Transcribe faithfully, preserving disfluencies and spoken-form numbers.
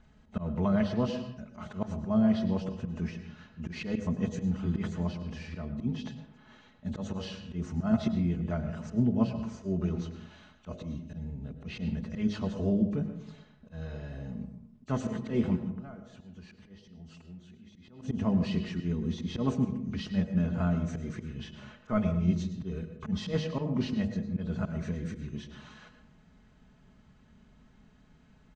Nou, het belangrijkste was, achteraf het belangrijkste was dat het dossier van Edwin gelicht was met de sociale dienst. En dat was de informatie die er daarin gevonden was. Bijvoorbeeld dat hij een patiënt met aids had geholpen. Uh, dat werd tegen hem gebruikt, want de suggestie ontstond, is hij zelf niet homoseksueel, is hij zelf niet besmet met het H I V-virus? Kan hij niet de prinses ook besmetten met het H I V-virus?